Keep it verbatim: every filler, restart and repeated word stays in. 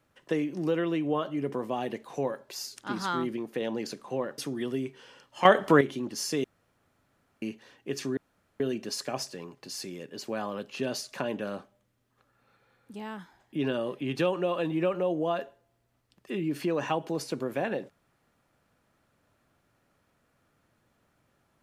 They literally want you to provide a corpse, these uh-huh. grieving families a corpse. It's really heartbreaking to see. It's really, really disgusting to see it as well. And it just kind of, yeah, you know, you don't know, and you don't know what, you feel helpless to prevent it.